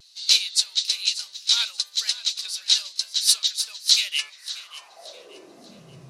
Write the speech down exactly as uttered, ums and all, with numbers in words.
It's okay, no, I don't fret because I know that the suckers don't get it.